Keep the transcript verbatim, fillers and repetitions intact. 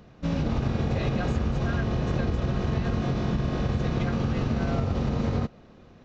Ok, gas costante, distanza davvero, seguiamo nel